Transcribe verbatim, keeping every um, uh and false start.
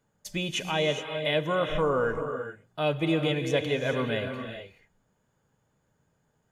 speech I had ever heard a video game executive ever make.